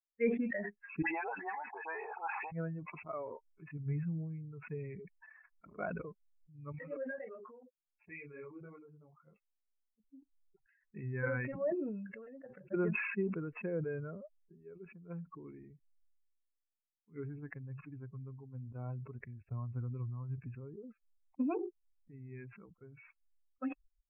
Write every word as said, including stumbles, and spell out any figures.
Viejitas. Sí, ya, ya me enteré recién el año pasado. Se me hizo muy, no sé, raro. No me... ¿Es bueno de Goku? Sí, de Goku también lo hace una mujer. Y ya, pero qué buen, qué buena interpretación. Pero, sí, pero chévere, ¿no? Yo recién lo descubrí. Gracias a que Netflix sacó un documental porque estaban sacando los nuevos episodios. Uh-huh. Y eso, pues. Oye,